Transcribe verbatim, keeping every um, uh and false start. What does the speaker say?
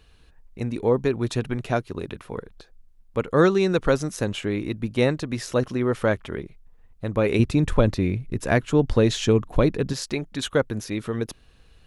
in the orbit which had been calculated for it. But early in the present century, it began to be slightly refractory, and by eighteen twenty, its actual place showed quite a distinct discrepancy from its